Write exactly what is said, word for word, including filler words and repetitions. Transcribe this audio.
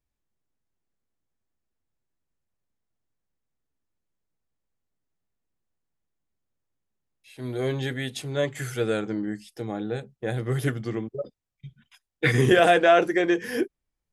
Şimdi önce bir içimden küfrederdim büyük ihtimalle. Yani böyle bir durumda. Yani artık hani